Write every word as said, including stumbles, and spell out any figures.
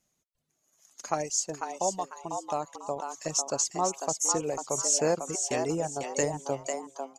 Kaj sen homa kontakto estas malfacile konservi ilian atenton.